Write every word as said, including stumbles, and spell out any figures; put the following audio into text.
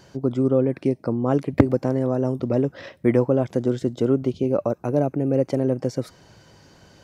आपको जू वॉलेट की एक कमाल की ट्रिक बताने वाला हूं। तो भाई लोग वीडियो को लास्ट तक जरूर से जरूर देखिएगा। और अगर आपने मेरा चैनल अभी तक सब्सक्राइब